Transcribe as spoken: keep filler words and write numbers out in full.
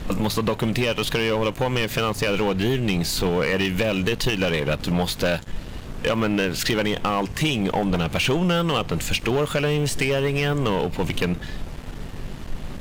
Du måste dokumentera, då ska du ju hålla på med finansiell rådgivning, så är det väldigt tydliga regler att du måste ja, men, skriva ner allting om den här personen och att den förstår själva investeringen och, och på vilken